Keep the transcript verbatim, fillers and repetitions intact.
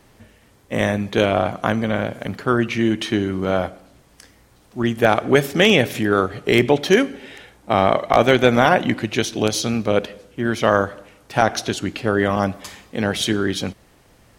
And uh, I'm going to encourage you to uh, read that with me if you're able to. Uh, other than that, you could just listen, but here's our text as we carry on in our series. And